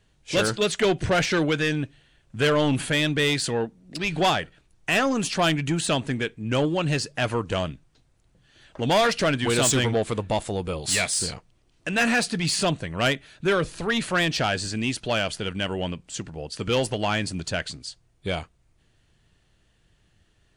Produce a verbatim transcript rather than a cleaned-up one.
Sure. Let's let's go pressure within their own fan base or league-wide. Allen's trying to do something that no one has ever done. Lamar's trying to do Win something. Win a Super Bowl for the Buffalo Bills. Yes. Yeah. And that has to be something, right? There are three franchises in these playoffs that have never won the Super Bowl. It's the Bills, the Lions, and the Texans. Yeah.